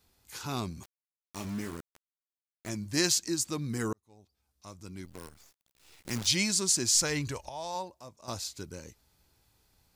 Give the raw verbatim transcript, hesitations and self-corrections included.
come a miracle. And this is the miracle of the new birth. And Jesus is saying to all of us today,